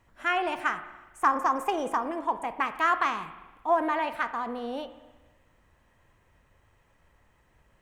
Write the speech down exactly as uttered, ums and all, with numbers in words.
ให้เลยค่ะสอง สอง สี่ สอง หนึ่ง หก เจ็ด แปด เก้า แปดโอนมาเลยค่ะตอนนี้